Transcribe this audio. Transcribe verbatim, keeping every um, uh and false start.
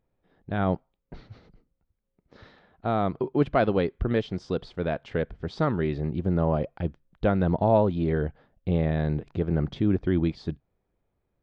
Now, um, which, by the way, permission slips for that trip for some reason, even though I, I've done them all year and given them two to three weeks to